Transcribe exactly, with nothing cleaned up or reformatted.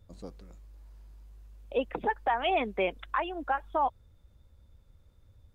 nosotros. Exactamente. Hay un caso